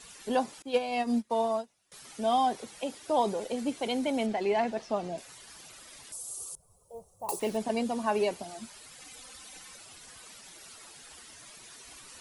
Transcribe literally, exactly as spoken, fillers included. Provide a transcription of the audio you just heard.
los tiempos, ¿no? Es todo, es diferente mentalidad de personas. Exacto, el pensamiento más abierto, ¿no?